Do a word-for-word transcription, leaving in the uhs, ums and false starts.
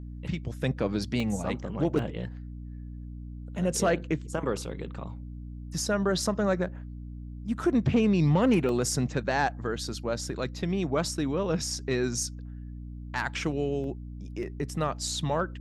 people think of as being like, something like what would, that, yeah. And it's uh, yeah. like if Decemberists are a good call. Decemberists, something like that. You couldn't pay me money to listen to that versus Wesley. Like, to me, Wesley Willis is actual, it, it's not smart